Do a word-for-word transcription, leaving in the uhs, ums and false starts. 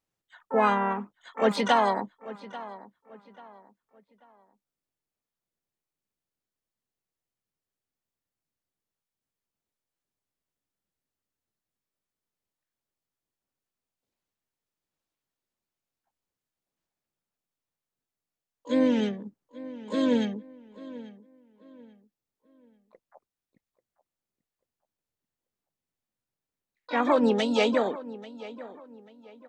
哇，我知道，我知道，我知道，我知道。嗯，嗯，嗯，嗯，嗯，然后你们也有